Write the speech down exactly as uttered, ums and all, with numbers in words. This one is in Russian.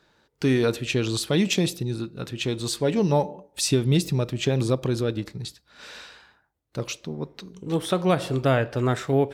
Ты отвечаешь за свою часть, они отвечают за свою, но все вместе мы отвечаем за производительность. Так что вот... Ну, согласен, да, это наша